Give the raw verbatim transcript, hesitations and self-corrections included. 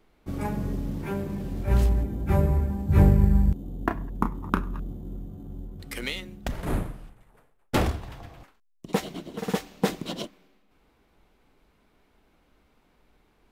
Come in.